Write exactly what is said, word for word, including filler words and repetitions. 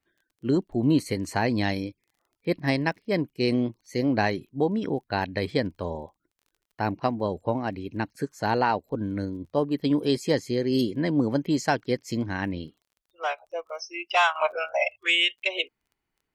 หรือผู้มีเส้นสายใหญ่เฮ็ดให้นักเรียนเก่งเสียงใดบ่มีโอกาสได้เรียนต่อตามคำเว้าของอดีตนักศึกษาลาวคนหนึ่งต่อวิทยุเอเชียเสรีในมื้อวันที่ยี่สิบเจ็ดสิงหาคมนี้หลายเขาเจ้าก็ซื้อจ้างมานั่นแหละเวทก็เห็น